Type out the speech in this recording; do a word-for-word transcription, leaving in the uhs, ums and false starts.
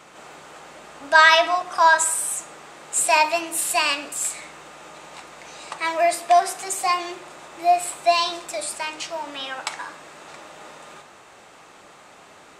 Bible costs seven cents. And we're supposed to send this thing to Central America.